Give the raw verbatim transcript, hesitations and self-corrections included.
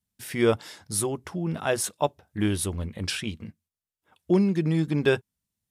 für So-tun-als-ob-Lösungen entschieden. Ungenügende